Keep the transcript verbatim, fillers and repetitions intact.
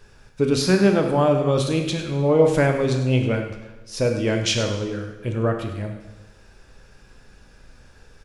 "The descendant of one of the most ancient and loyal families in England," said the young Chevalier, interrupting him.